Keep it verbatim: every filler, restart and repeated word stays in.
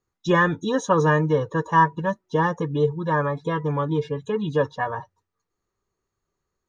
جمعی سازنده تا تغییرات جهت بهبود عملکرد مالی شرکت ایجاد شود.